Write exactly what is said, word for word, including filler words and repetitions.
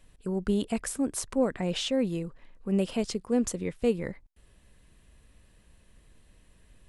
It will be excellent sport, I assure you, when they catch a glimpse of your figure.